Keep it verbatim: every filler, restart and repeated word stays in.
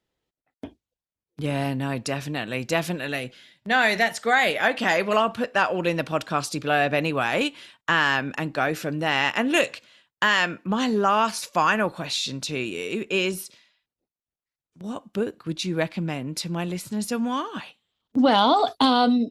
Yeah, no, definitely, definitely. No, that's great. Okay, well, I'll put that all in the podcasty blurb anyway, um, and go from there. And look, um, my last final question to you is, what book would you recommend to my listeners and why? Well, um,